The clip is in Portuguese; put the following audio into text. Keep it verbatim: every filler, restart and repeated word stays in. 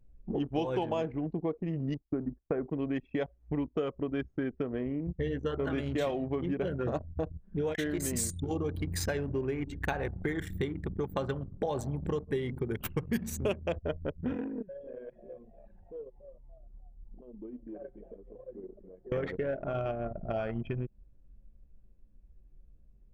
E vou pode, tomar mano. junto com aquele líquido ali que saiu quando eu deixei a fruta apodrecer também. Exatamente. Quando eu deixei a uva virar. Mano, eu acho que esse soro aqui que saiu do leite, cara, é perfeito pra eu fazer um pozinho proteico depois. é, não, doideira pensar essas coisas, né? Eu acho que a, a, a ingenuidade